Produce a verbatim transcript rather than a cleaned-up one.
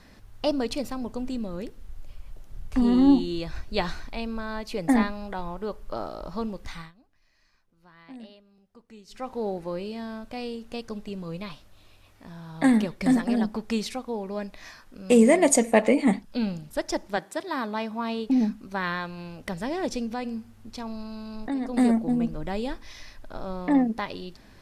Em mới chuyển sang một công ty mới. Thì à. yeah, em uh, chuyển à. sang đó được uh, hơn một tháng. Và à. em cực kỳ struggle với uh, cái, cái công ty mới này. Uh, à. Kiểu, kiểu dạng à. như là cực kỳ struggle luôn. Ý rất là chật vật đấy hả? Ừ, rất chật vật, rất là loay hoay. À. Và cảm giác rất là chênh vênh trong cái công à. việc của à. mình ở đây á. uh, à. Tại